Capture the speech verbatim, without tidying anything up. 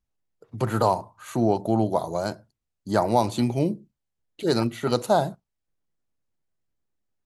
不知道，恕我孤陋寡闻，仰望星空，这能吃个菜？